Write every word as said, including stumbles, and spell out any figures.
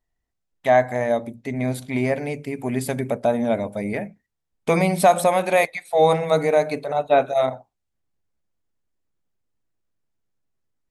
क्या कहे, अब इतनी न्यूज क्लियर नहीं थी, पुलिस अभी पता नहीं लगा पाई है। तो मीन्स आप समझ रहे हैं कि फोन वगैरह कितना ज्यादा।